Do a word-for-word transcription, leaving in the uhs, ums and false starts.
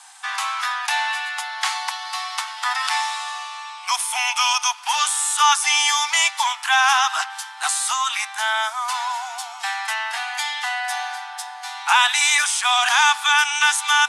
No fundo do poço sozinho me encontrava, na solidão. Ali eu chorava nas madrugadas.